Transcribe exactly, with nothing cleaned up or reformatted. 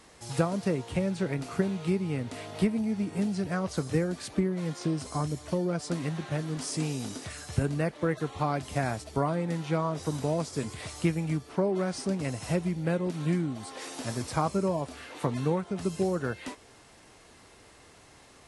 Dante, Kanzer, and Krim Gideon, giving you the ins and outs of their experiences on the pro wrestling independent scene. The Neckbreaker Podcast, Brian and John from Boston, giving you pro wrestling and heavy metal news. And to top it off, from north of the border,